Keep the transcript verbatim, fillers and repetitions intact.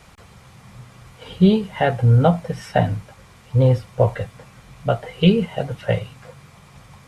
He had not a cent in his pocket, but he had faith.